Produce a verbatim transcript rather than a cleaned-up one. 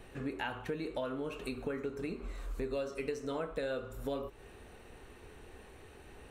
will be actually almost equal to three, because it is not uh,